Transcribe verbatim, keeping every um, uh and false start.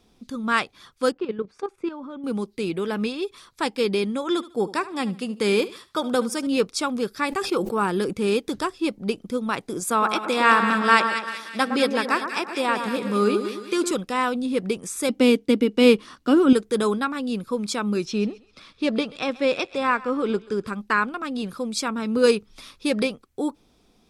thương mại với kỷ lục xuất siêu hơn mười một tỷ đô la Mỹ, phải kể đến nỗ lực của các ngành kinh tế, cộng đồng doanh nghiệp trong việc khai thác hiệu quả lợi thế từ các hiệp định thương mại tự do ép tê a mang lại, đặc biệt là các ép tê a thế hệ mới, tiêu chuẩn cao như hiệp định xê pê tê pê pê có hiệu lực từ đầu năm hai nghìn không trăm mười chín. Hiệp định e vê ép tê a có hiệu lực từ tháng tám năm hai nghìn không trăm hai mươi, Hiệp định